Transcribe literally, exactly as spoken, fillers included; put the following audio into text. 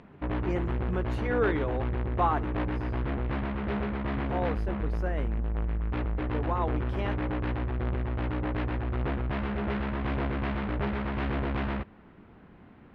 in material bodies. Paul is simply saying that while we can't